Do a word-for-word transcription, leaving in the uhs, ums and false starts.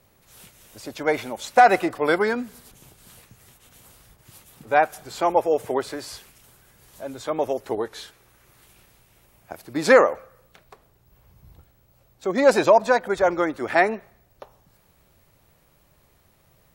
the situation of static equilibrium, that the sum of all forces and the sum of all torques have to be zero. So here's this object which I'm going to hang